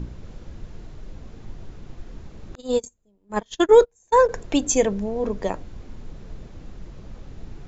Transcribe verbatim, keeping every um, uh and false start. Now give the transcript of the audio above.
маршрут санкт петербурга